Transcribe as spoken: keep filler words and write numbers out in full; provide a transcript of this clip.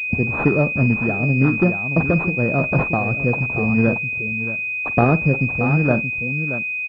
kritiseret af medierne medier og sponsoreret af Sparekassen Kronjylland. Sparekassen Kronjylland